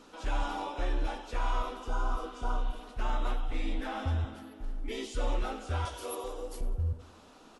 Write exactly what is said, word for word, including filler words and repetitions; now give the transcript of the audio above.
Ciao bella ciao, ciao ciao, stamattina mi sono alzato